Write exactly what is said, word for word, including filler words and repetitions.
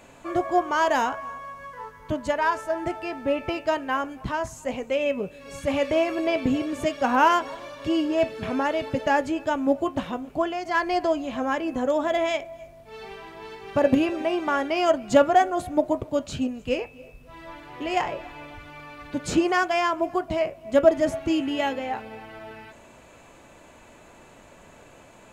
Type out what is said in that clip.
जरासंध को मारा तो जरासंध के बेटे का नाम था सहदेव। सहदेव ने भीम से कहा कि ये हमारे पिताजी का मुकुट हमको ले जाने दो, ये हमारी धरोहर है। पर भीम नहीं माने और जबरन उस मुकुट को छीन के ले आए। तो छीना गया मुकुट है, जबरदस्ती लिया गया।